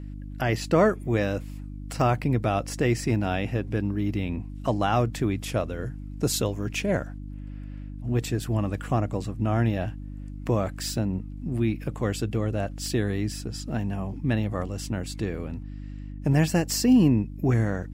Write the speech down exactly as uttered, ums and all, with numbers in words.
I start with talking about Stacy and I had been reading aloud to each other The Silver Chair, which is one of the Chronicles of Narnia books. And we, of course, adore that series, as I know many of our listeners do. And, and there's that scene where